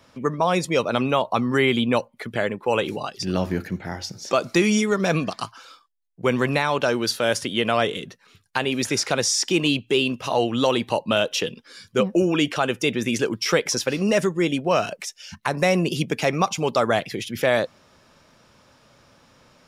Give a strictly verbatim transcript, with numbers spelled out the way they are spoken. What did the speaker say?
Reminds me of, and I'm not, I'm really not comparing him quality-wise. Love your comparisons. But do you remember when Ronaldo was first at United and he was this kind of skinny beanpole lollipop merchant that yeah. all he kind of did was these little tricks and stuff, and it never really worked. And then he became much more direct, which, to be fair,